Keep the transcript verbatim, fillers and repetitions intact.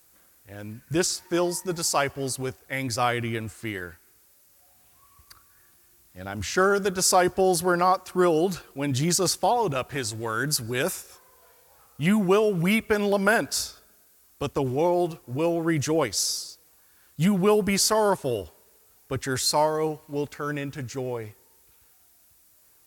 And this fills the disciples with anxiety and fear. And I'm sure the disciples were not thrilled when Jesus followed up his words with, "You will weep and lament, but the world will rejoice. You will be sorrowful, but your sorrow will turn into joy."